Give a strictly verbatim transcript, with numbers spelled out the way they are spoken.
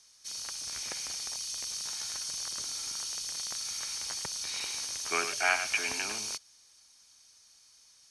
Good afternoon.